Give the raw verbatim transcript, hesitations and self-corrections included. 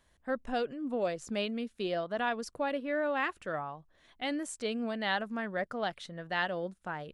Her potent voice made me feel that I was quite a hero after all, and the sting went out of my recollection of that old fight.